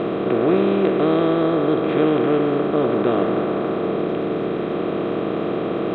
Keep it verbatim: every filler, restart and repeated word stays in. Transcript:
We are children of God.